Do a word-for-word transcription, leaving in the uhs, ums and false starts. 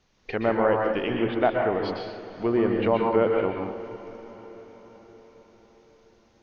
Commemorate the English naturalist William John Burchell.